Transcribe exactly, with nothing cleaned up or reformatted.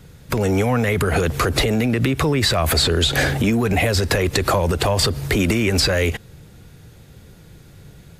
People in your neighborhood pretending to be police officers, you wouldn't hesitate to call the Tulsa P D and say,